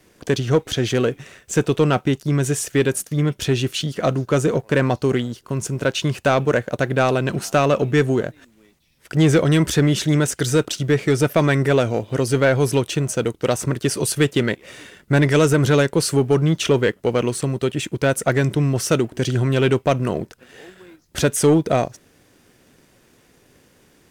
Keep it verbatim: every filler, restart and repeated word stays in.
kteří ho přežili, se toto napětí mezi svědectvím přeživších a důkazy o krematoriích, koncentračních táborech a tak dále neustále objevuje. V knize o něm přemýšlíme skrze příběh Josefa Mengeleho, hrozivého zločince, doktora smrti z Osvětimi. Mengele zemřel jako svobodný člověk, povedlo se mu totiž utéct agentům Mossadu, kteří ho měli dopadnout. Před soud a